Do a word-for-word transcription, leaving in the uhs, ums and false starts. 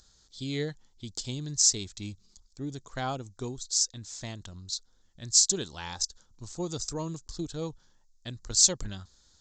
Here he came in safety through the crowd of ghosts and phantoms, and stood at last before the throne of Pluto and Proserpina.